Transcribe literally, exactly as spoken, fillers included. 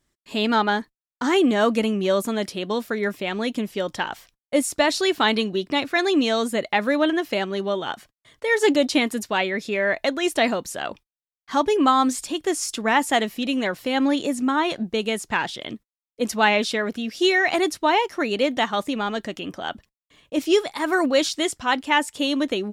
Hey mama, I know getting meals on the table for your family can feel tough, especially finding weeknight-friendly meals that everyone in the family will love. There's a good chance it's why you're here, at least I hope so. Helping moms take the stress out of feeding their family is my biggest passion. It's why I share with you here, and it's why I created the Healthy Mama Cooking Club. If you've ever wished this podcast came with a